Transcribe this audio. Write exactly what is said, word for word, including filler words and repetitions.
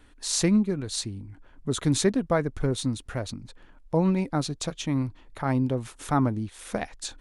singular scene was considered by the persons present only as a touching kind of family fete.